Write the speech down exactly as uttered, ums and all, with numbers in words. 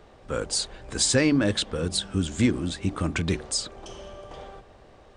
Experts, the same experts whose views he contradicts.